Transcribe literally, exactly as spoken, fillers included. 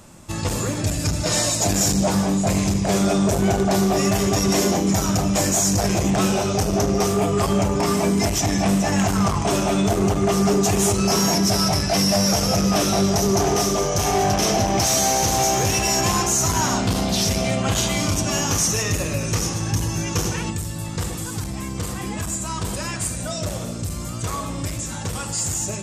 Stop dancing, no, don't make much sense.